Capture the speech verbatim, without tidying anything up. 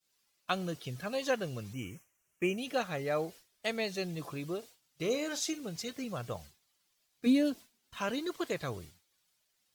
आंनो खिन्थानाय जादोंमोन दि बेनि गाहायाव एमेजननिख्रुइबो देरसिन मोनसे दैमा दं। बेयो थारैनो फोथायथावै!